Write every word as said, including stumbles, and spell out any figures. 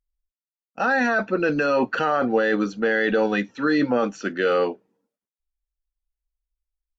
I happen to know Conway was married only three months ago.